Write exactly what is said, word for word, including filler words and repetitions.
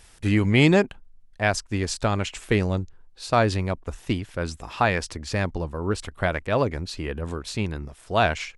"Do you mean it?" asked the astonished Phelan, sizing up the thief as the highest example of aristocratic elegance he had ever seen in the flesh.